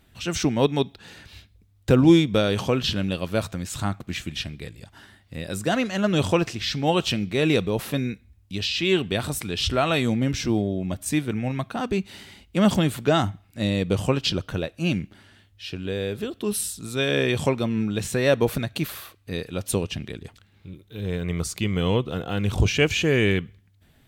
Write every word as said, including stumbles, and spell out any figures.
אני חושב שהוא מאוד מאוד תלוי ביכולת שלהם לרווח את המשחק בשביל שנגליה. אז גם אם אין לנו יכולת לשמור את שנגליה באופן ישיר ביחס לשלל האיומים שהוא מציב אל מול מכבי, אם אנחנו נפגע ביכולת של הקלעים של וירטוס, זה יכול גם לסייע באופן עקיף לעצור את שנגליה. אני מסכים מאוד. אני חושב